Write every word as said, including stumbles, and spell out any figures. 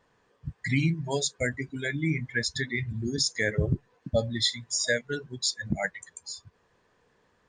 Green was particularly interested in Lewis Carroll, publishing several books and articles.